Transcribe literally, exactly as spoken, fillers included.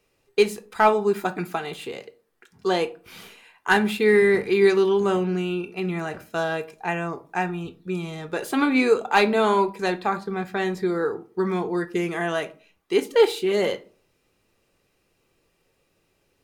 it's probably fucking fun as shit. Like, I'm sure you're a little lonely and you're like, fuck, I don't, I mean, yeah. But some of you, I know, because I've talked to my friends who are remote working, are like, this the shit.